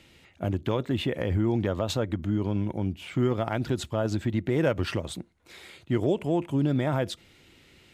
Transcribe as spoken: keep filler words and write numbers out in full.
eine deutliche Erhöhung der Wassergebühren und höhere Eintrittspreise für die Bäder beschlossen. Die rot-rot-grüne Mehrheits